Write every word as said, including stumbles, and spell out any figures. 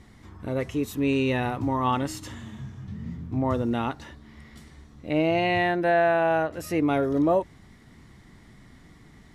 Uh, that keeps me uh, more honest, more than not. And uh, let's see, my remote.